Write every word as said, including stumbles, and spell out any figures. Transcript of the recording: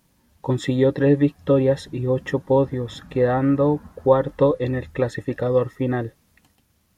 Consiguió tres victorias y ocho podios, quedando cuarto en el clasificador final.